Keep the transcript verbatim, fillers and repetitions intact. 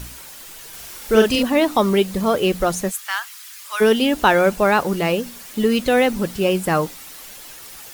প্ৰতিভাৰে সমৃদ্ধ এই প্ৰচেষ্টা ভৰলীৰ পাৰৰ পৰা ওলাই লুইতৰে ভটিয়াই যাওক।